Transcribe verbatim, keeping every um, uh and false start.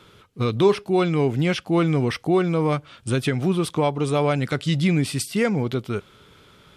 дошкольного, внешкольного, школьного, затем вузовского образования, как единой системы, вот это